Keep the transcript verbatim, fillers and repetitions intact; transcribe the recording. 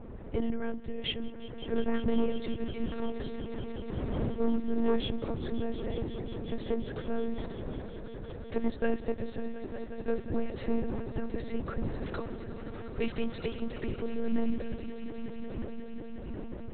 in rendition to the many of the in-house from the National Boxing Birthday has since closed. For this birthday episode of Where To Know the Sequence of Gone, we've been speaking to people you remember.